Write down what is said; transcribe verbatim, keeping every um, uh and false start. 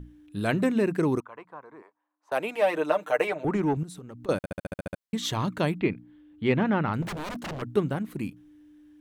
லண்டன்ல இருக்கிற ஒரு கடைக்காரரு சனி ஞாயிறெல்லாம் கடைய மூடிருவோம்னு சொன்னப்ப ஷாக் ஆயிட்டேன். ஏன்னா நான் அந்த வாரத்துல மட்டும் தான் ஃப்ரீ.